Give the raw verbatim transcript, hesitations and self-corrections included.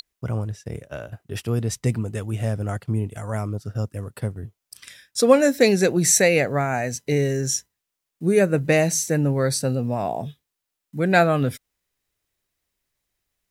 what I want to say, uh, destroy the stigma that we have in our community around mental health and recovery. So one of the things that we say at Rise is we are the best and the worst of them all. We're not on the